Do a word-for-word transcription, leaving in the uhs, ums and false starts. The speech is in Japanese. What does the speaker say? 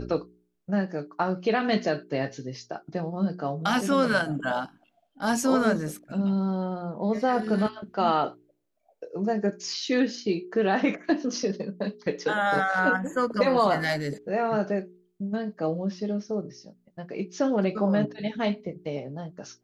っとなんか諦めちゃったやつでした。でもなんか面あ、白そういなんな。だ。あ、そうなんですか。うん、小沢くなんか、なんか終始暗い感じで、なんかちょっああ、そうと、かでもしれも、ないです。でもで、なんか面白そうですよね。なんかいつもレコメントに入ってて、なんか